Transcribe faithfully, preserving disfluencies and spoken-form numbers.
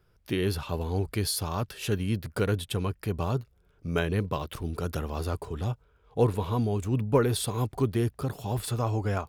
تیز ہواؤں کے ساتھ شدید گرج چمک کے بعد میں نے باتھ روم کا دروازہ کھولا اور وہاں موجود بڑے سانپ کو دیکھ کر خوفزدہ ہو گیا۔